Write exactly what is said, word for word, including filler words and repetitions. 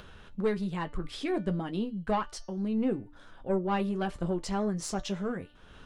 Where he had procured the money, Gott only knew, or why he left the hotel in such a hurry.